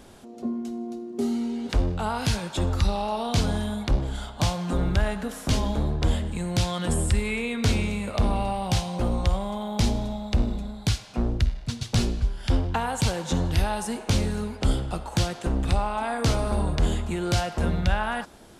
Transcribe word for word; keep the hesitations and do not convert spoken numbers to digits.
I heard you calling on the megaphone. You wanna see me all alone. As legend has it, you are quite the pyro. You light the match.